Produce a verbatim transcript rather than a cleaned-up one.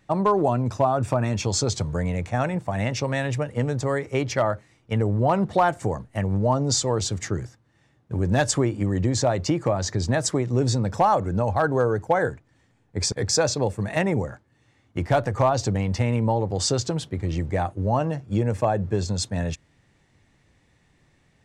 Number one cloud financial system, bringing accounting, financial management, inventory, H R into one platform and one source of truth. With NetSuite, you reduce I T costs because NetSuite lives in the cloud with no hardware required, accessible from anywhere. You cut the cost of maintaining multiple systems because you've got one unified business management.